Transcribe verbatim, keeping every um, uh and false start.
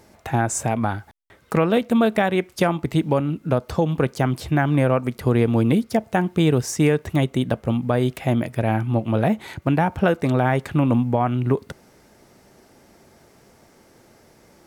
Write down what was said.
ថាសាបាក្រឡេកទៅមើលការរៀបចំពិធីបុណ្យដ៏ធំប្រចាំឆ្នាំនៃរដ្ឋ Victoria មួយនេះចាប់តាំងពីរសៀលថ្ងៃទីដប់ប្រាំបីខែមករាមកម្លេះបណ្ដាផ្លូវទាំងឡាយក្នុងតំបន់លក់